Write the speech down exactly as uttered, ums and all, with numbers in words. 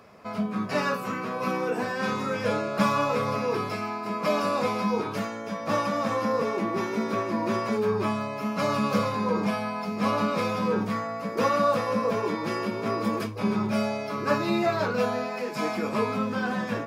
Everyone had written, oh, oh, oh, oh, oh, oh. Let me out, let me take a hold of my hand.